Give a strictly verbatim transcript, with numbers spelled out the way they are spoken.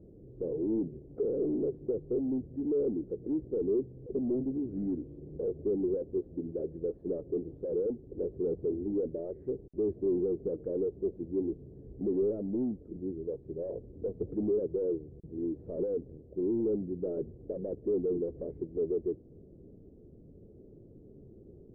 Saúde é uma situação muito dinâmica, principalmente no mundo dos vírus. Nós temos a possibilidade de vacinar contra o sarampo, vacinação linha baixa. Dois, três anos para cá nós conseguimos melhorar muito o nível vacinal. Nossa primeira dose de sarampo, com um ano de idade, está batendo aí na faixa de noventa e